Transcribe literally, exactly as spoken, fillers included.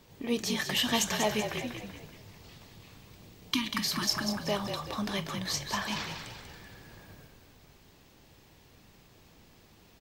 Lui dire que je resterai avec lui, quel que soit ce que mon père entreprendrait pour nous séparer.